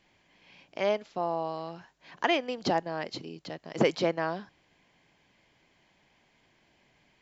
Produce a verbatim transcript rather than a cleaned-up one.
And then for I like the name Jana actually Jana it's like Jenna